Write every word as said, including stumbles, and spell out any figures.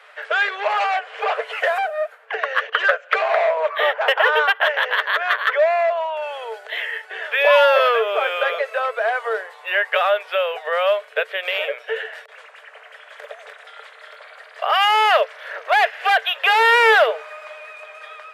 I won! Fuck yeah! Let's go! Let's go! Dude! Oh, this is our second dub ever. You're Gonzo, bro. That's your name. Oh! Let's fucking go!